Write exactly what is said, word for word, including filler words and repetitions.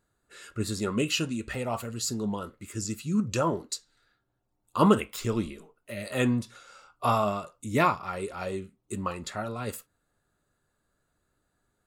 But he says, you know, make sure that you pay it off every single month, because if you don't, I'm going to kill you. And uh, yeah, I, I, in my entire life,